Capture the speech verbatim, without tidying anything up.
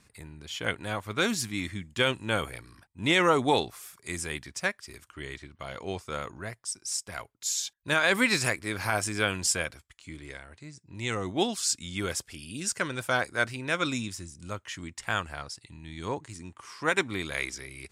in the show. Now, for those of you who don't know him, Nero Wolfe is a detective created by author Rex Stout. Now, every detective has his own set of peculiarities. Nero Wolfe's U S Ps come in the fact that he never leaves his luxury townhouse in New York. He's incredibly lazy,